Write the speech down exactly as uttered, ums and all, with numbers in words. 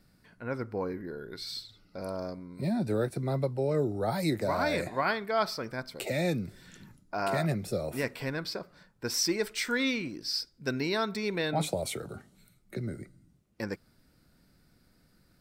Another boy of yours. Um, yeah, directed by my boy Ryan guy. Ryan, Ryan Gosling, that's right. Ken. Uh, Ken himself. Yeah, Ken himself. The Sea of Trees. The Neon Demon. Watch Lost River. Good movie. And the